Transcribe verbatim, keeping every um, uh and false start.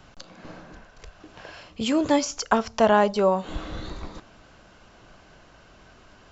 юность авторадио